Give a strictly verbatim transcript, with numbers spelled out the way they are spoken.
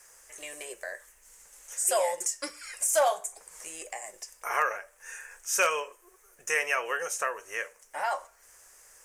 new neighbor. Sold. Sold. The end. All right. So, Danielle, we're going to start with you. Oh.